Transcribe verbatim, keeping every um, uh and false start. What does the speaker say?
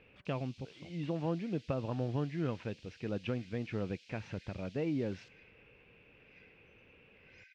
quarante pour cent. Ils ont vendu, mais pas vraiment vendu en fait, parce que la joint venture avec Casa Tarradellas